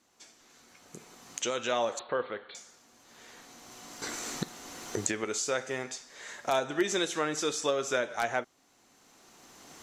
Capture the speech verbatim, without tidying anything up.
Judge Alex, perfect. Give it a second. Uh, the reason it's running so slow is that I have